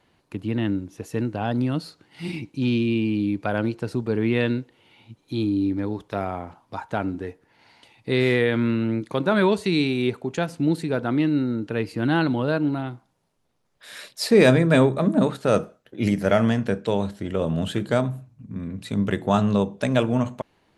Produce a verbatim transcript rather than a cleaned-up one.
que tienen sesenta años y para mí está súper bien y me gusta bastante. Eh, contame vos si escuchás música también tradicional, moderna. Sí, a mí me, gu- a mí me gusta literalmente todo estilo de música, mm, siempre y cuando tenga algunos